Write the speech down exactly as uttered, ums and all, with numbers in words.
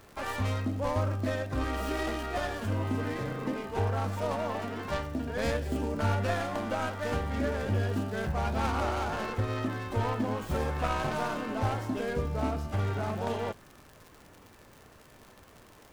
Porque tú hiciste sufrir mi corazón, es una deuda que tienes que pagar, como se pagan las deudas del amor.